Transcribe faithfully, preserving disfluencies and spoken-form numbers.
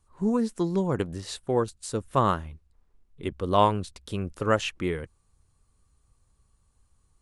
Who is the lord of this forest so fine? It belongs to King Thrushbeard.